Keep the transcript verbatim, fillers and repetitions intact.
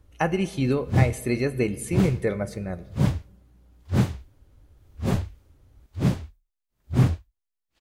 Ha dirigido a estrellas del cine internacional.